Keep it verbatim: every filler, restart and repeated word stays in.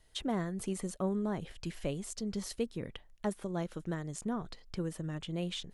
Each man sees his own life defaced and disfigured, as the life of man is not to his imagination.